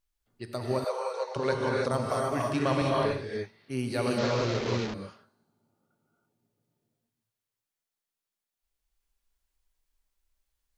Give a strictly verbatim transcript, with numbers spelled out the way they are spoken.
Y están jugando con controles con trampa últimamente. Y ya lo llevamos viendo.